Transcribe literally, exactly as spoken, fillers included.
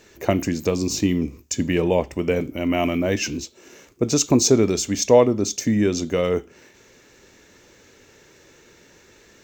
countries doesn't seem to be a lot with that amount of nations. But just consider this. We started this two years ago.